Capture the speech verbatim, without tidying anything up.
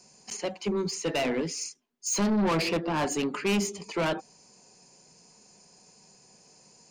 Septimius Severus, sun worship has increased throughout